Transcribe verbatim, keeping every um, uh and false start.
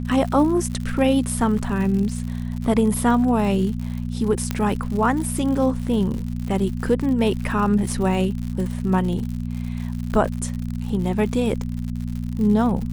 I almost prayed sometimes that in some way he would strike one single thing that he couldn't make come his way with money. But he never did. No,